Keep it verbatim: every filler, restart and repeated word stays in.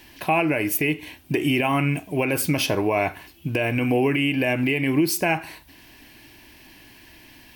کال راځي د ایران ولسمشر و د نوموړي لاملین وروسته